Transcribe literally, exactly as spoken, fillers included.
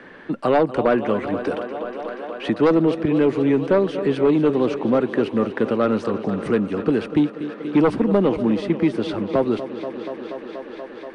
A l'Alta Vall del riu Ter. Situada en els Pirineus Orientals, és veïna de les comarques nord-catalanes del Conflent i el Vallespir i la formen els municipis de Sant Pau de